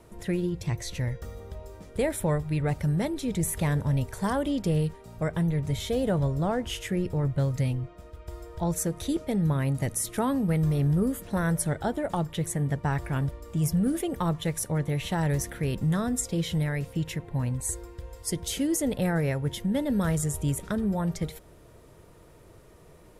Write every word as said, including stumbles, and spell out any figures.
three D texture. Therefore, we recommend you to scan on a cloudy day or under the shade of a large tree or building. Also keep in mind that strong wind may move plants or other objects in the background. These moving objects or their shadows create non-stationary feature points. So choose an area which minimizes these unwanted